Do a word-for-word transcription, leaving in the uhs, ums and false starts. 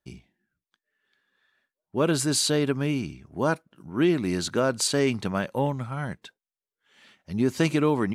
What does this say to me? What really is God saying to my own heart? And you think it over, and